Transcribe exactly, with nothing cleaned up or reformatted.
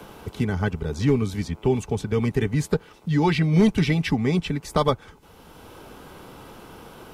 aqui na Rádio Brasil, nos visitou, nos concedeu uma entrevista e hoje, muito gentilmente, ele que estava